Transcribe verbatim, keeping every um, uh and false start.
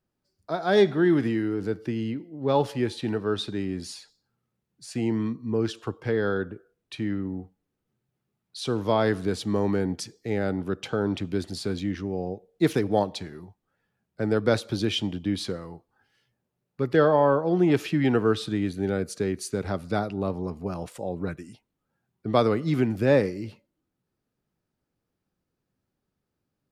I, I agree with you that the wealthiest universities seem most prepared to survive this moment and return to business as usual if they want to, and they're best positioned to do so. But there are only a few universities in the United States that have that level of wealth already. And by the way, even they